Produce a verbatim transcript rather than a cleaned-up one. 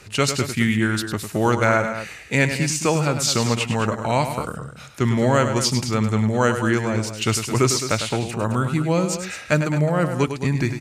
just a few years before that, and he still had so much more to offer. The more I've listened to them, the more I've realized just what a special drummer he was, and the more I've looked into